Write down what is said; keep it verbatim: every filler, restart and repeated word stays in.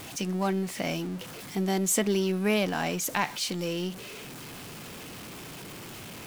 hitting one thing, and then suddenly you realise, actually,